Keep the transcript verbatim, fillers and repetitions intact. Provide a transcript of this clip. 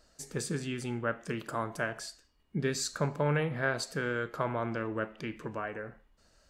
This is using Web three context. This component has to come under Web three provider.